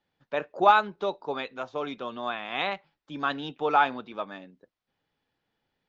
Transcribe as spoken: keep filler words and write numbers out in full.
per quanto, come da solito Noè, ti manipola emotivamente.